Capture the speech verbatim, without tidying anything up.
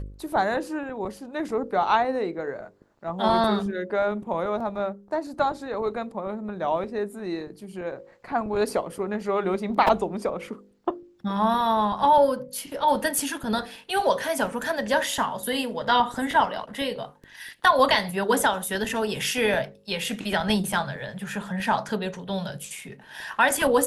就反正是我是那时候是比较 i 的一个人，然后就嗯是跟朋友他们，但是当时也会跟朋友他们聊一些自己就是看过的小说，那时候流行霸总小说。哦哦去哦，但其实可能因为我看小说看的比较少，所以我倒很少聊这个。但我感觉我小学的时候也是也是比较内向的人，就是很少特别主动的去，而且我